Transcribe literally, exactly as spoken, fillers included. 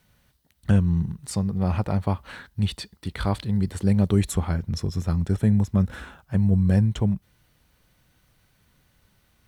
ähm, sondern man hat einfach nicht die Kraft, irgendwie das länger durchzuhalten, sozusagen. Deswegen muss man ein Momentum